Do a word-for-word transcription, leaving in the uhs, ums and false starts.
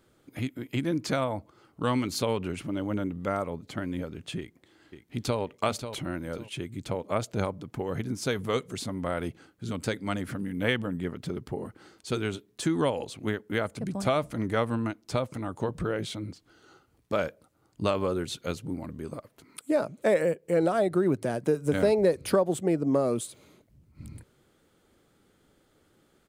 He, he didn't tell Roman soldiers when they went into battle to turn the other cheek. He told us to turn the other cheek. He told us to help the poor. He didn't say vote for somebody who's going to take money from your neighbor and give it to the poor. So there's two roles. We, we have to Good be point. tough in government, tough in our corporations, but love others as we want to be loved. Yeah, and I agree with that. The, the yeah. thing that troubles me the most